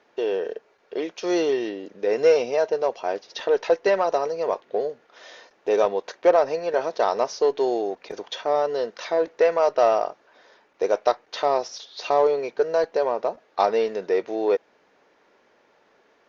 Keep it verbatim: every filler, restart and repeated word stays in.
예, 일주일 내내 해야 된다고 봐야지. 차를 탈 때마다 하는 게 맞고, 내가 뭐 특별한 행위를 하지 않았어도 계속 차는 탈 때마다 내가 딱 차 사용이 끝날 때마다 안에 있는 내부에